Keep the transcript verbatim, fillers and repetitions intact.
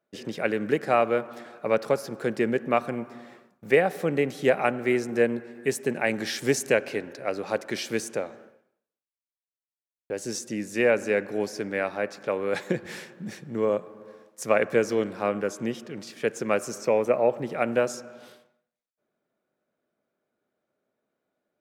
ich nicht alle im Blick habe, aber trotzdem könnt ihr mitmachen. Wer von den hier Anwesenden ist denn ein Geschwisterkind, also hat Geschwister? Das ist die sehr, sehr große Mehrheit. Ich glaube, nur zwei Personen haben das nicht und ich schätze mal, es ist zu Hause auch nicht anders.